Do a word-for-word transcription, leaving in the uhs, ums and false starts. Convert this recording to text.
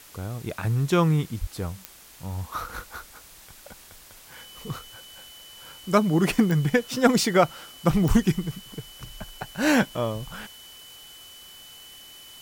볼까요? 이 안정이 있죠. 어. 난 모르겠는데? 신영씨가 난 모르겠는데. 어.